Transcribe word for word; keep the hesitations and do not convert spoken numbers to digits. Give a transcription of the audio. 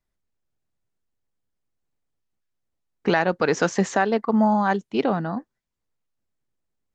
Claro, por eso se sale como al tiro, ¿no?